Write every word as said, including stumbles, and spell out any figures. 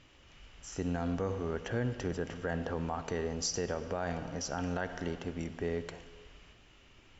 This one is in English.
The number who return to the rental market instead of buying is unlikely to be big.